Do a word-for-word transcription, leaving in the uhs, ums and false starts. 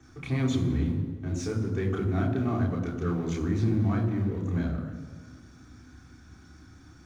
canceled me and said that they could not deny but that there was reason in my view of the matter.